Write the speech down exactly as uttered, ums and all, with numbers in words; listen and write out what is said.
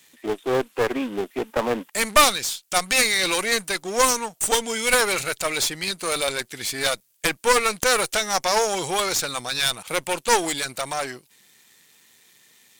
Y eso es terrible, ciertamente. En Banes, también en el oriente cubano, fue muy breve el restablecimiento de la electricidad. El pueblo entero está en apagón hoy jueves en la mañana, reportó William Tamayo.